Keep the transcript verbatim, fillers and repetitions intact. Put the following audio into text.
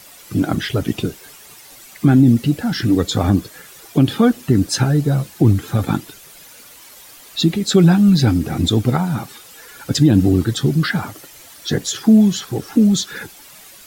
Bin am Schlawittel. Man nimmt die Taschenuhr zur Hand und folgt dem Zeiger unverwandt. Sie geht so langsam dann, so brav, als wie ein wohlgezogen Schaf, setzt Fuß vor Fuß,